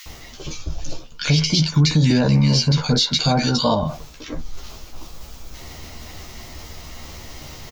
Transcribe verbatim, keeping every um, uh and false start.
Richtig gute Lehrlinge sind heutzutage rar.